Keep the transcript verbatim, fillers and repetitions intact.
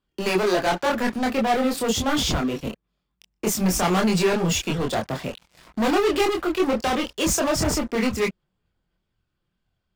Level लगातार घटना के बारे में सोचना शामिल है। इसमें सामान्य जीवन मुश्किल हो जाता है। मनोवैज्ञानिकों के मुताबिक इस समस्या से पीड़ित व्यक्ति